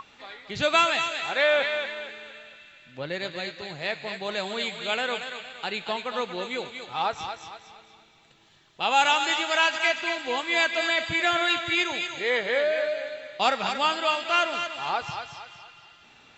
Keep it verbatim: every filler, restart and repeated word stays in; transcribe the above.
किसो गाँव है? अरे बोले रे भाई तू है कौन? बोले हूँ गड़रो अरे कौंकड़ो भोमियो। बाबा रामदेव जी महाराज के तू भोमियो है तो मैं पीरा रो पीरू और भगवान रो अवतार हूँ।